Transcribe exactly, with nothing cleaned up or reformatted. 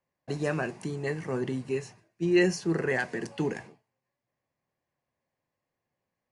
María Martínez Rodríguez pide su reapertura.